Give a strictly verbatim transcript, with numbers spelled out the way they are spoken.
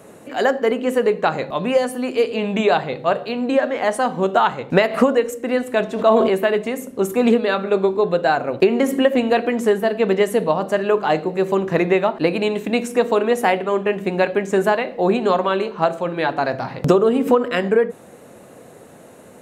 अलग तरीके से दिखता है। ऑब्वियसली ये इंडिया है और इंडिया में ऐसा होता है, मैं खुद एक्सपीरियंस कर चुका हूँ ये सारी चीज, उसके लिए मैं आप लोगों को बता रहा हूँ। इन डिस्प्ले फिंगरप्रिंट सेंसर की वजह से बहुत सारे लोग आईक्यू के फोन खरीदेगा, लेकिन इन्फिनिक्स के फोन में साइड माउंटेड फिंगरप्रिंट सेंसर है, वही नॉर्मली हर फोन में आता रहता है। दोनों ही फोन एंड्रॉइड